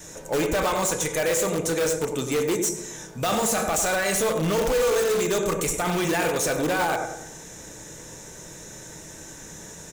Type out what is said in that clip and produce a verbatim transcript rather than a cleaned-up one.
Ahorita vamos a checar eso, muchas gracias por tus diez bits. Vamos a pasar a eso. No puedo ver el video porque está muy largo, o sea, dura